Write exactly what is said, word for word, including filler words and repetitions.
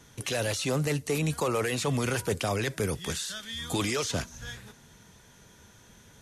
Declaración del técnico Lorenzo muy respetable, pero pues curiosa.